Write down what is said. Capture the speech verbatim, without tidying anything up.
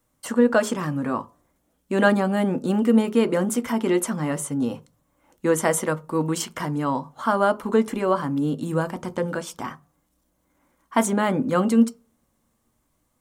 죽을 것이라 하므로 윤원영은 임금에게 면직하기를 청하였으니 요사스럽고 무식하며 화와 복을 두려워함이 이와 같았던 것이다. 하지만 영중